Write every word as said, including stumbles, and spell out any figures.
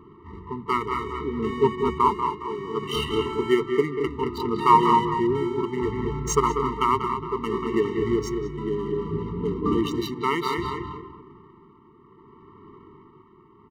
contare un completato di aprire funzionalità die será contada também via meios digitais.